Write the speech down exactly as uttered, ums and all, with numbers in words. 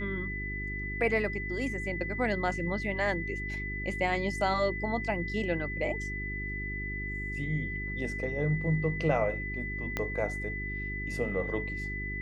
Pero lo que tú dices, siento que fueron más emocionantes. Este año ha estado como tranquilo, ¿no crees? Sí, y es que ahí hay un punto clave que tú tocaste y son los rookies.